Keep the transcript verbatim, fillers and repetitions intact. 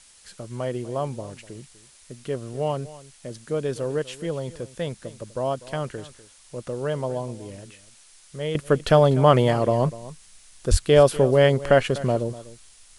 of mighty Lombard Street, it gives one as good as a rich feeling to think of the broad counters with a rim along the edge, made for telling money out on, the scales for weighing precious metals,